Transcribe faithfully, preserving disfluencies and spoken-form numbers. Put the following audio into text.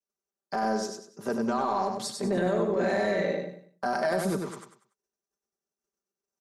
as the knobs. No way. Uh, as the